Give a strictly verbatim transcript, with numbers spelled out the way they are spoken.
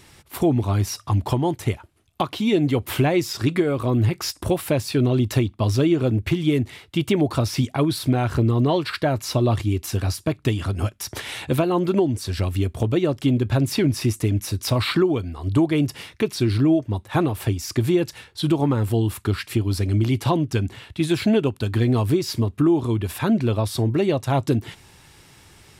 Fromreis am Kommentar. Akien die op Fleiß, Rigeur an hext Professionalität baséieren Pilien die Demokratie ausmachen an all Staatssalarié ze respektieren huet. Well an den nonzeger wie probéiert gin de Pensionssystem ze zerschloen an dogéint gëtt sech lo mat Hännerface gewährt, so der Romain Wolf gëcht vir senge Militanten, die sech net op der geringer Wees mat blorode Fändler assembléiert hatten,